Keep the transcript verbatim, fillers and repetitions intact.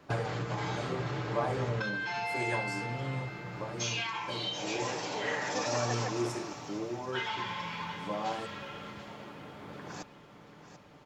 vai um paio, vai um feijãozinho, vai um pé de porco, vai uma linguiça de porco, vai